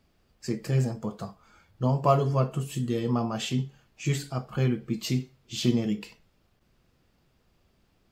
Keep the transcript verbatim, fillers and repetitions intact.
C'est très important. Donc, on va le voir tout de suite derrière ma machine, juste après le petit générique.